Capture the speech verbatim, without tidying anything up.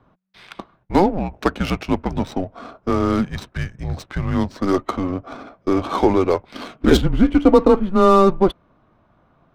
No, takie rzeczy na pewno są e, inspirujące jak e, cholera. Wiesz, w życiu trzeba trafić na